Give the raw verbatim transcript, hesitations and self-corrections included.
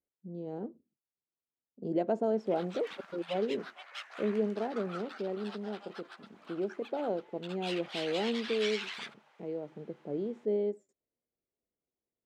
Ya. ¿Y le ha pasado eso antes? Porque igual es bien raro, ¿no? Que alguien tenga, porque que yo sepa, por mí ha viajado antes, ha ido a bastantes países.